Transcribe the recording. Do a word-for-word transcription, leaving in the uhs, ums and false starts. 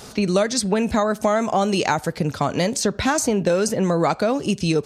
the largest wind power farm on the African continent, surpassing those in Morocco, Ethiopia,